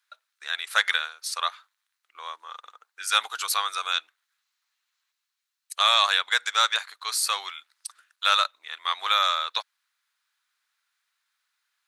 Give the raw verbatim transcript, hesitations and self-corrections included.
يعني فجرة الصراحة، اللي هو ما ازاي ما كنتش بسمعها من زمان. اه هي بجد بقى بيحكي قصة وال... لا لا يعني معمولة تحفة.